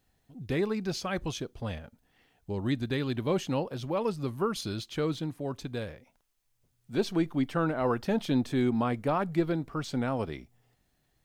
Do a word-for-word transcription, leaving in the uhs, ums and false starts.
Daily Discipleship Plan. We'll read the daily devotional as well as the verses chosen for today. This week we turn our attention to My God-Given Personality.